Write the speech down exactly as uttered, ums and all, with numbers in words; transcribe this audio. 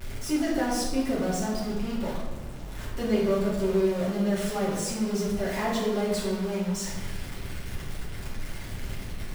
See that thou speak of us unto the people. Then they broke up the rear, and in their flight it seemed as if their agile legs were wings.